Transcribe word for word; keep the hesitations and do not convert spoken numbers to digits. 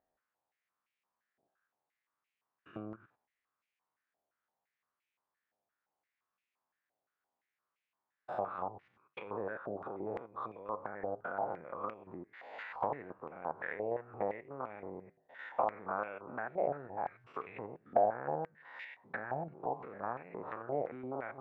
Đá đá đá